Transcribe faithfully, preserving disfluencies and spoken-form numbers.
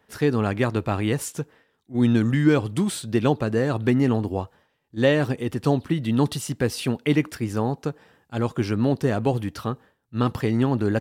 Entré dans la gare de Paris-Est, où une lueur douce des lampadaires baignait l'endroit. L'air était empli d'une anticipation électrisante, alors que je montais à bord du train, m'imprégnant de